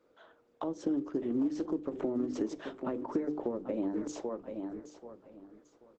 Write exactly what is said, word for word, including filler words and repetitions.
Also included musical performances by queercore bands.